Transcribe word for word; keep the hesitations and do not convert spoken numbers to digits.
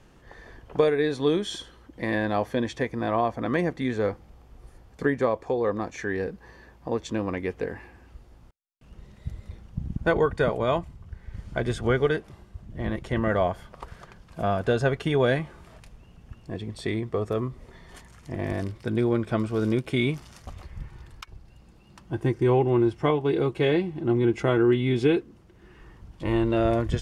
but it is loose, and I'll finish taking that off, and I may have to use a three jaw puller. I'm not sure yet. I'll let you know when I get there. That worked out well. I just wiggled it and it came right off. Uh, it does have a keyway, as you can see, both of them, and the new one comes with a new key. I think the old one is probably okay, and I'm going to try to reuse it and uh, just